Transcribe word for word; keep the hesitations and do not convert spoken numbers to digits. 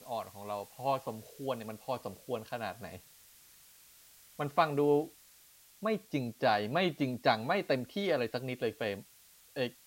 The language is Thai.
อ่อนของเราพอสมควรเนี่ยมันพอสมควรขนาดไหนมันฟังดูไม่จริงใจไม่จริงจังไม่เต็มที่อะไรสักนิดเลยเฟรมเอก